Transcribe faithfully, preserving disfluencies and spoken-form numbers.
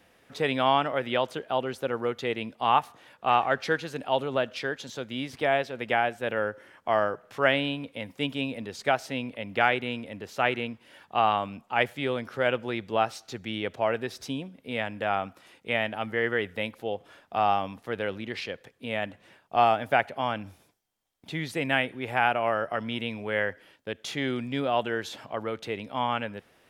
rotating on or the elder, elders that are rotating off. Uh, our church is an elder-led church, and so these guys are the guys that are are praying and thinking and discussing and guiding and deciding. Um, I feel incredibly blessed to be a part of this team, and um, and I'm very, very thankful um, for their leadership. And uh, in fact, on Tuesday night, we had our, our meeting where the two new elders are rotating on and the